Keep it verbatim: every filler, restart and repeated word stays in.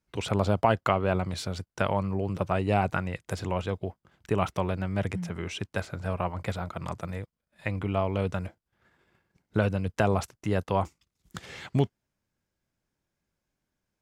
tule sellaiseen paikkaan vielä, missä sitten on lunta tai jäätä, niin että silloin olisi joku tilastollinen merkitsevyys mm. sitten sen seuraavan kesän kannalta, niin en kyllä ole löytänyt, löytänyt tällaista tietoa. Mutta